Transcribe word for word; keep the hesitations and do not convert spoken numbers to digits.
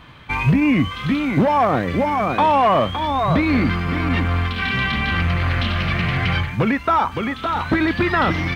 D D Y Y R R D Balita Balita Pilipinas.